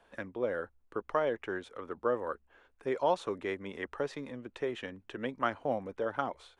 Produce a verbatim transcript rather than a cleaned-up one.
and Blair, proprietors of the Brevort. They also gave me a pressing invitation to make my home at their house.